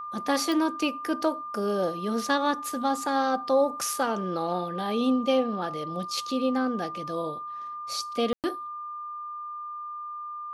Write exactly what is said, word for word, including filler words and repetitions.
私の TikTok、与沢翼と奥さんの ライン 電話で持ちきりなんだけど、知ってる？